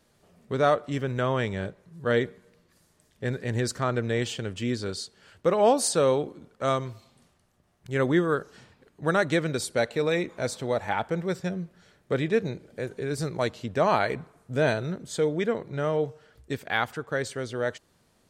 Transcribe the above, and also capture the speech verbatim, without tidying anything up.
without even knowing it, right, in, in his condemnation of Jesus. But also, um, you know, we were, we're not given to speculate as to what happened with him, but he didn't, it, it isn't like he died then, so we don't know if after Christ's resurrection